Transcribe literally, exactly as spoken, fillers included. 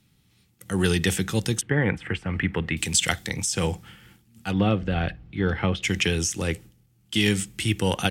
a really difficult experience for some people deconstructing. So I love that your house churches like give people a